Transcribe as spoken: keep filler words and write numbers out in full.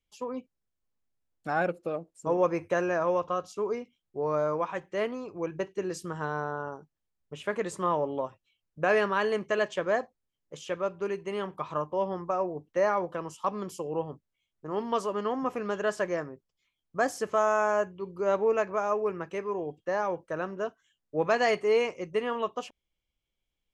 دسوقي. عارف طه هو بيتكلم، هو طه دسوقي وواحد تاني والبت اللي اسمها مش فاكر اسمها والله. بقى يا معلم تلات شباب. الشباب دول الدنيا مكحرطاهم بقى وبتاع، وكانوا صحاب من صغرهم، من هم من هم في المدرسة جامد. بس فجابوا لك بقى اول ما كبروا وبتاع والكلام ده، وبدأت ايه الدنيا ملطشة